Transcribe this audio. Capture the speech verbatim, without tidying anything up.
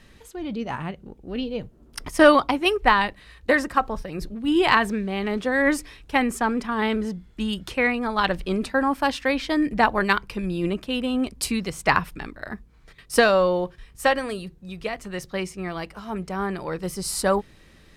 Best way to do that? How, what do you do? So I think that there's a couple things. We as managers can sometimes be carrying a lot of internal frustration that we're not communicating to the staff member. So suddenly you, you get to this place and you're like, oh, I'm done, or this is so